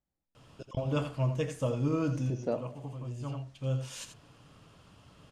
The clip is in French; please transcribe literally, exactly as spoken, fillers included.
dans leur contexte à eux, de, C'est de ça. leur propre vision, tu vois.